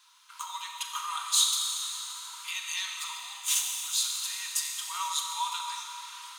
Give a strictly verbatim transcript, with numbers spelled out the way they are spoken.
according to Christ. In him the whole fullness of deity dwells bodily,